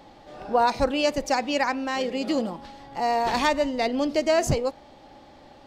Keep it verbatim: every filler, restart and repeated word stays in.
وحرية التعبير عما يريدونه. آه هذا المنتدى سيوفر